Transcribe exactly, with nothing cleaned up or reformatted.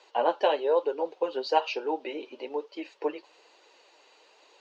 À l'intérieur, de nombreuses arches lobées et des motifs polychromatiques.